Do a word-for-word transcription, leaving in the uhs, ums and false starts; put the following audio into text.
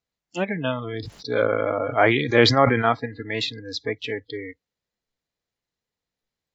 I don't know. It, uh, I there's not enough information in this picture to